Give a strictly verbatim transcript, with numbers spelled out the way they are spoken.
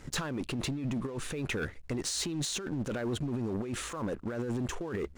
time it continued to grow fainter, and it seemed certain that I was moving away from it rather than toward it.